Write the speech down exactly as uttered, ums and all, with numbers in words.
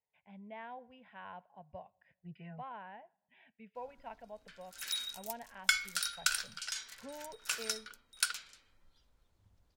And now we have a book. We do. But before we talk about the book, I want to ask you this question. Who is